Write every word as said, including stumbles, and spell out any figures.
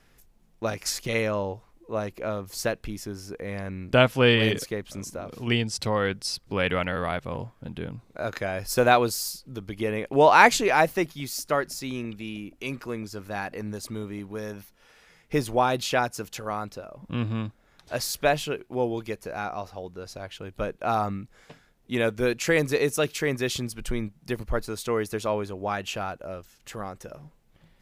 like scale like of set pieces and definitely landscapes and stuff. Leans towards Blade Runner, Arrival, and Dune. Okay, so that was the beginning. Well, actually, I think you start seeing the inklings of that in this movie with his wide shots of Toronto. Mm-hmm. Especially, well, we'll get to. I'll hold this actually, but um, you know, the transit. It's like transitions between different parts of the stories. There's always a wide shot of Toronto.